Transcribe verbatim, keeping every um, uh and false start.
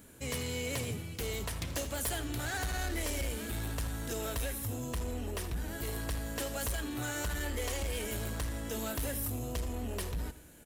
Tô passando mal, tô a ver fumo. Tô passando mal, tô a ver fumo.